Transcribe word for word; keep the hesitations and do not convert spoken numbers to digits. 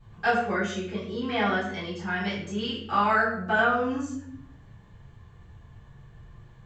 Of course, you can email us anytime at d r bones